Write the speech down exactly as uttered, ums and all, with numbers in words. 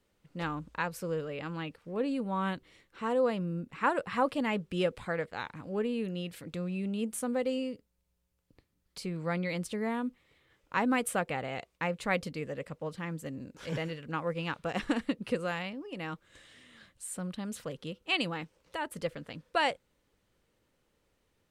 No, absolutely. I'm like, what do you want? How do I, how do, how can I be a part of that? What do you need for, do you need somebody to run your Instagram? I might suck at it. I've tried to do that a couple of times and it ended up not working out, but because I, you know, sometimes flaky. Anyway, that's a different thing. But